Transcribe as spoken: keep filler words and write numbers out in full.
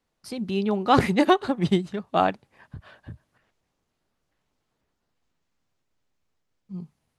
지 미녀인가 그냥 미녀 아리. 음.